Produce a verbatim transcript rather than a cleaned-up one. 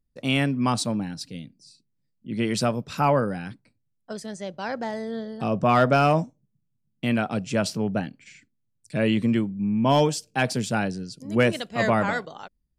and muscle mass gains. You get yourself a power rack. I was going to say barbell. A barbell and an adjustable bench. Okay, you can do most exercises with a, a barbell. Power block.